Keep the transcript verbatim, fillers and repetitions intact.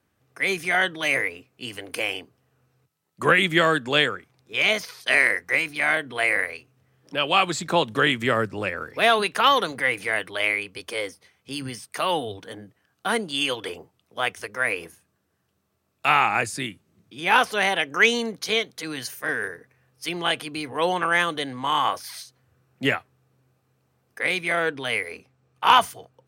Graveyard Larry even came. Graveyard Larry? Yes, sir, Graveyard Larry. Now, why was he called Graveyard Larry? Well, we called him Graveyard Larry because he was cold and unyielding like the grave. Ah, I see. He also had a green tint to his fur. Seemed like he'd be rolling around in moss. Yeah. Graveyard Larry. Awful,